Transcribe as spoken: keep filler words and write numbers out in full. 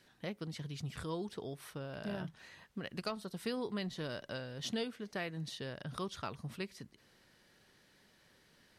Hè, ik wil niet zeggen die is niet groot. Of, uh, ja. Maar de kans dat er veel mensen uh, sneuvelen tijdens uh, een grootschalig conflict